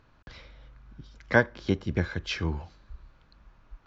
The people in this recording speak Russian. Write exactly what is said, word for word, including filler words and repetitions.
как я тебя хочу